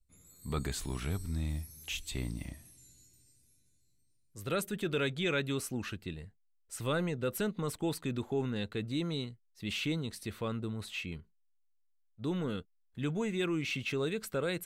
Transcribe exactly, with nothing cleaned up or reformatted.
Богослужебные чтения. Здравствуйте, дорогие радиослушатели! С вами доцент Московской Духовной Академии, священник Стефан де Мусчи. Думаю, любой верующий человек старается